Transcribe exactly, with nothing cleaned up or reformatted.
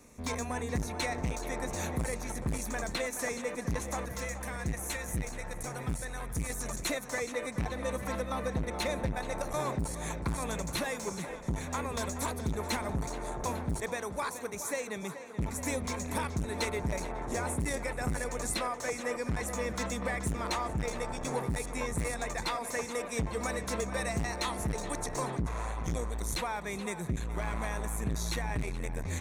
Getting money that you get eight figures. Put that G's and P's, man, I been say, nigga, just talk to fair con, that's sensei. Nigga told him I've been on tears since the tenth grade. Nigga got a middle finger longer than the Kim, my nigga, uh I don't let them play with me, I don't let them talk to me no kind of way. Uh, they better watch what they say to me. Nigga still getting popped on the day to day. Yeah, I still got the hundred with a small face, nigga. Might spend fifty racks in my off day, nigga. You a fake D N C like the all say, nigga. If you're running to me, better have all stay with you, uh You a Rico Suave, nigga. Ride around, listen to Sade, nigga.